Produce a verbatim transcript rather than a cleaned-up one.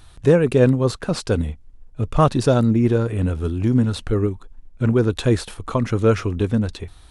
There again was Castani, a partisan leader in a voluminous peruke, and with a taste for controversial divinity.